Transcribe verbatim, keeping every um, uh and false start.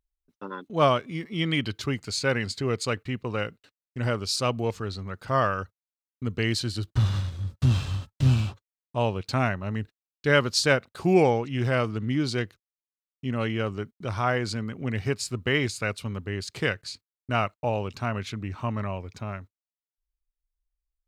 on. Well, you, you need to tweak the settings too. It's like people that, you know, have the subwoofers in their car and the bass is just all the time. I mean, to have it set cool, you have the music, you know, you have the, the highs, and when it hits the bass, that's when the bass kicks. Not all the time. It should be humming all the time.